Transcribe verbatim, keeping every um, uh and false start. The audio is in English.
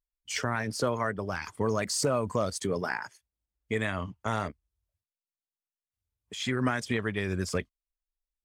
trying so hard to laugh. We're like so close to a laugh, you know? Um, she reminds me every day that it's like